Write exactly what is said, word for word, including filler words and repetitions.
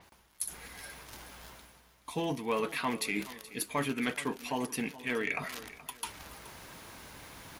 Caldwell County is part of the metropolitan area.